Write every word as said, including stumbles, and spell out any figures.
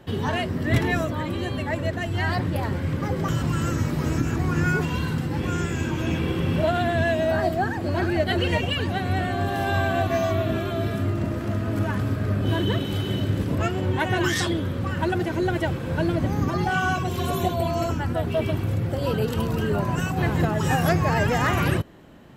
अरे ट्रेन में वो खिड़की से दिखाई देता ही है क्या? लगी लगी हल्ला मचा हल्ला मचा हल्ला मचा हल्ला मचा तो ये नहीं मिली होगा